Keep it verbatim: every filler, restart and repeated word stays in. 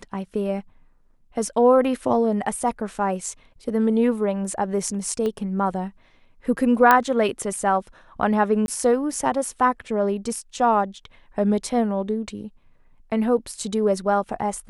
I fear, has already fallen a sacrifice to the maneuverings of this mistaken mother, who congratulates herself on having so satisfactorily discharged her maternal duty, and hopes to do as well for Esther.